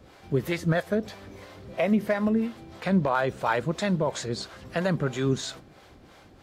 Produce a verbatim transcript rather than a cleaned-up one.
With this method, any family can buy five or ten boxes and then produce